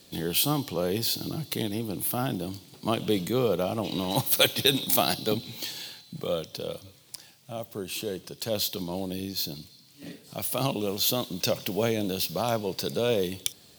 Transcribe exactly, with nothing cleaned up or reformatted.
here someplace, and I can't even find them. Might be good. I don't know if I didn't find them. But uh, I appreciate the testimonies. And I found a little something tucked away in this Bible today